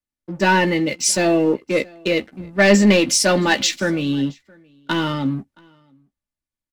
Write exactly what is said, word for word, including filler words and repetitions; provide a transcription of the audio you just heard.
done, and it's so it it resonates so much for me. Um,